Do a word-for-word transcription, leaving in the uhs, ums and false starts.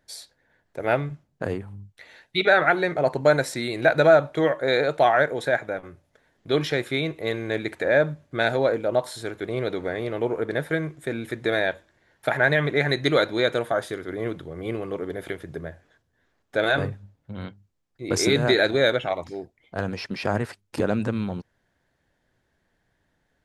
تمام. ايوه. في بقى يا معلم الاطباء النفسيين، لا ده بقى بتوع آه، قطع عرق وساح دم. دول شايفين ان الاكتئاب ما هو الا نقص سيروتونين ودوبامين ونورابينفرين في ال- في الدماغ. فاحنا هنعمل ايه؟ هنديله ادويه ترفع السيروتونين والدوبامين والنورابينفرين في الدماغ. تمام. ايوه. مم. بس يدي ده الادويه يا باشا على طول. انا مش مش عارف الكلام ده من